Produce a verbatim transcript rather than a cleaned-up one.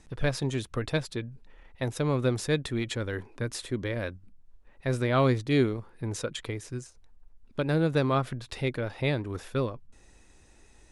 The passengers protested, and some of them said to each other, "That's too bad," as they always do in such cases, but none of them offered to take a hand with Philip.